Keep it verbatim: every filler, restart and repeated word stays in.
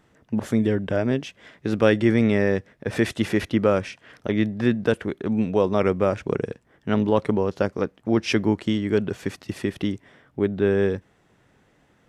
buffing their damage is by giving a a fifty fifty bash. Like you did that with, well, not a bash, but a, an unblockable attack. Like with Shugoki, you got the fifty fifty with the